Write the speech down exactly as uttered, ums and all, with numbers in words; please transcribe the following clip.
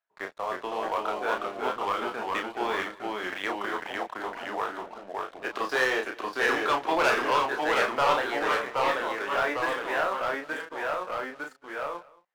que estaba todo bastante en tiempo de frío, creo que yo creo que yo guardo como guardo. Entonces, entonces era un campo grande, estaba leyendo, estaba leyendo, estaba bien descuidado, estaba bien descuidado, estaba bien descuidado.